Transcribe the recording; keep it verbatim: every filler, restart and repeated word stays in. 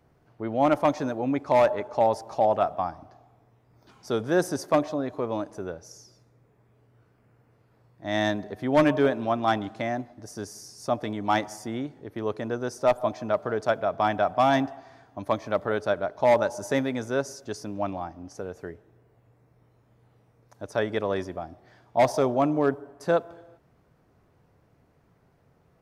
We want a function that when we call it, it calls call.bind. So this is functionally equivalent to this. And if you want to do it in one line, you can. This is something you might see if you look into this stuff, function.prototype.bind.bind on function.prototype.call. That's the same thing as this, just in one line instead of three. That's how you get a lazy bind. Also, one more tip.